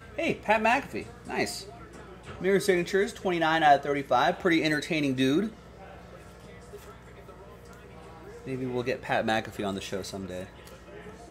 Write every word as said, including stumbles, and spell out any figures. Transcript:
Hey, Pat McAfee. Nice. Mirror signatures, twenty-nine out of thirty-five. Pretty entertaining dude. Maybe we'll get Pat McAfee on the show someday.